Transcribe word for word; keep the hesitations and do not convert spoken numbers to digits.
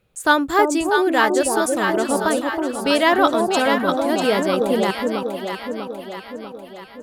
ସମ୍ଭାଜୀଙ୍କୁ ରାଜସ୍ୱ ସଂଗ୍ରହ ପାଇଁ ବେରାର ଅଞ୍ଚଳ ମଧ୍ୟ ଦିଆଯାଇଥିଲା।